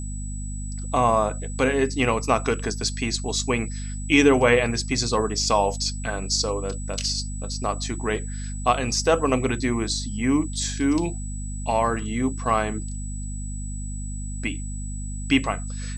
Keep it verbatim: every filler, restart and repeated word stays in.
Uh, but it's, you know, it's not good because this piece will swing either way, and this piece is already solved, and so that that's that's not too great. Uh, instead, what I'm going to do is u two r u prime b b prime.